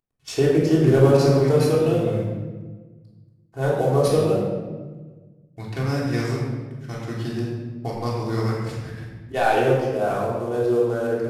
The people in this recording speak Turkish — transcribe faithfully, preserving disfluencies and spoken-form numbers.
Şey peki bire başladıktan sonra he, ondan sonra Muhtemelen yazım şu an çok iyi değil. Ondan dolayı olabilir. ya yok ya onun bence olmaya yakın.